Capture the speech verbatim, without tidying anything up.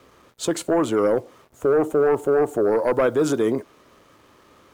six four zero, four four four four or by visiting